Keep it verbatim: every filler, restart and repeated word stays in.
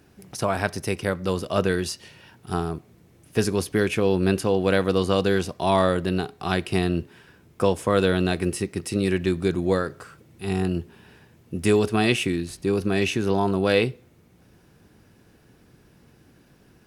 So I have to take care of those others, um, physical, spiritual, mental, whatever those others are, then I can go further and I can t- continue to do good work and deal with my issues, deal with my issues along the way.